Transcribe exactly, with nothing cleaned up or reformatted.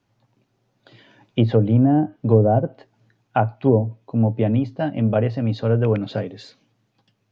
Isolina Godard actuó como pianista en varias emisoras de Buenos Aires.